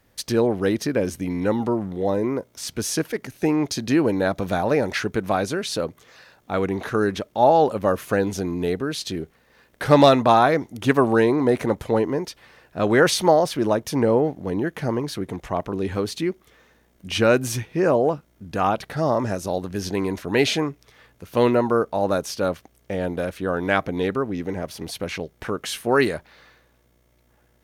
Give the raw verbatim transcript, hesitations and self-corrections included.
Still rated as the number one specific thing to do in Napa Valley on TripAdvisor. So I would encourage all of our friends and neighbors to come on by, give a ring, make an appointment. Uh, we are small, so we'd like to know when you're coming so we can properly host you. Judds Hill dot com has all the visiting information, the phone number, all that stuff. And uh, if you're a Napa neighbor, we even have some special perks for you.